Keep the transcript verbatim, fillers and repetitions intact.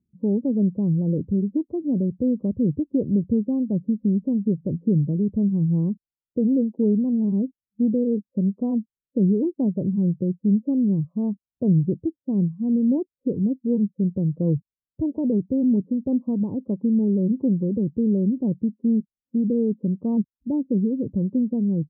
Phố và gần cảng là lợi thế giúp các nhà đầu tư có thể tiết kiệm được thời gian và chi phí trong việc vận chuyển và lưu thông hàng hóa. Tính đến cuối năm ngoái, Video chấm com sở hữu và vận hành tới chín trăm nhà kho, tổng diện tích sàn hai mươi mốt triệu mét vuông trên toàn cầu. Thông qua đầu tư một trung tâm kho bãi có quy mô lớn cùng với đầu tư lớn vào Tiki, Video chấm com đang sở hữu hệ thống kinh doanh ngày